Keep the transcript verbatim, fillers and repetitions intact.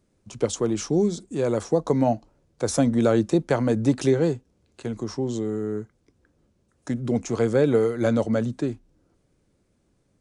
tu perçois les choses et à la fois comment ta singularité permet d'éclairer quelque chose euh, que, dont tu révèles la normalité.